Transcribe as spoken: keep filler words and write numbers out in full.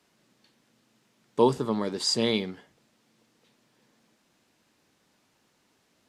Both of them are the same.